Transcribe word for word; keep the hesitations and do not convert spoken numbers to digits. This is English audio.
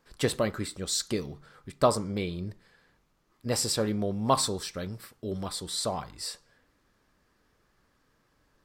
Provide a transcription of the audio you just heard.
just by increasing your skill, which doesn't mean necessarily more muscle strength or muscle size.